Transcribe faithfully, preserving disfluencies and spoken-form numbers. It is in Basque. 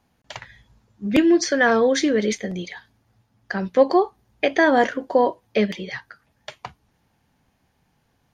Bi multzo nagusi bereizten dira: kanpoko eta barruko hebridak.